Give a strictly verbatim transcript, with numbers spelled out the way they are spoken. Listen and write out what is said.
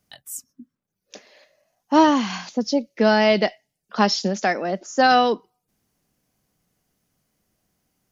Ah, such a good question to start with. So